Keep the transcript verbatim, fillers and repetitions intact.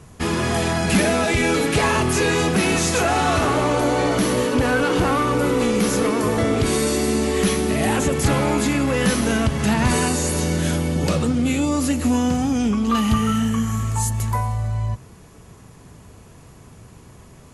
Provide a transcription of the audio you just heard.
Girl, you've got to be strong. Now the harmony's wrong. As I told you in the past, well, the music won't last.